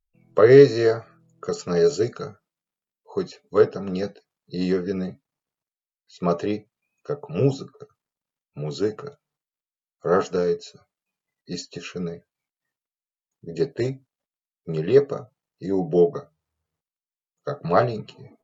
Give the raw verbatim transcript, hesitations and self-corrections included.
Поэзия косноязыка, хоть в этом нет ее вины. Смотри, как музыка, музыка рождается из тишины, где ты нелепо и убого, как маленький